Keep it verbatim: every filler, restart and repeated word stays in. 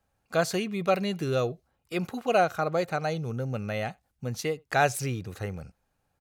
गासै बिबारनि दोआव एम्फौफोरा खारबाय थानाय नुनो मोननाया मोनसे गाज्रि नुथायमोन।